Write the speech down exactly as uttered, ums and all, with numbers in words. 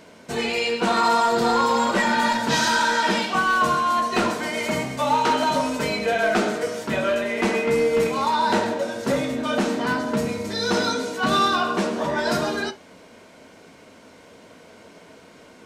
We follow the tide. Why do we follow Peter Beverly? Why does it take much time to be too strong forever?